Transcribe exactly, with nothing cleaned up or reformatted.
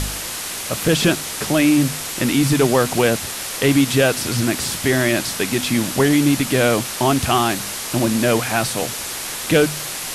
Efficient, clean, and easy to work with, A V Jets is an experience that gets you where you need to go on time and with no hassle. Go